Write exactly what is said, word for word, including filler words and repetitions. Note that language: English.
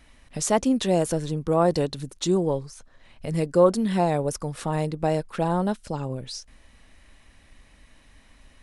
Her satin dress was embroidered with jewels, and her golden hair was confined by a crown of flowers.